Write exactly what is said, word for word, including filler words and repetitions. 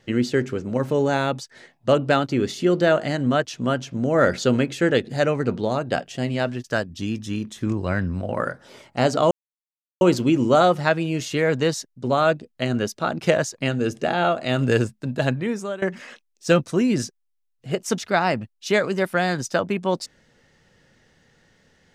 research with Morpholabs, bug bounty with ShieldOut, and much, much more. So make sure to head over to blog dot shiny objects dot g g to learn more. As always, we love having you share this blog and this podcast and this DAO and this newsletter. So please hit subscribe, share it with your friends, tell people to